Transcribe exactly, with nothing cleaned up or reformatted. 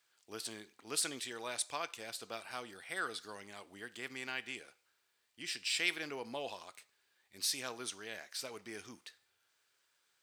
Listening, listening to your last podcast about how your hair is growing out weird gave me an idea. You should shave it into a mohawk and see how Liz reacts. That would be a hoot.